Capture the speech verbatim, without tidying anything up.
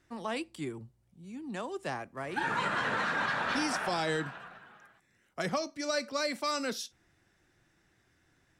don't like you. You know that, right? He's fired. I hope you like life on a...